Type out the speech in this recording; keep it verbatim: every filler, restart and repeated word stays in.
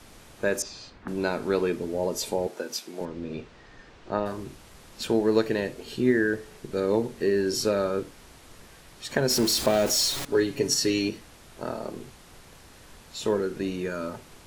that's not really the wallet's fault, that's more me. Um, so what we're looking at here, though, is uh, just kind of some spots where you can see um, sort of the uh,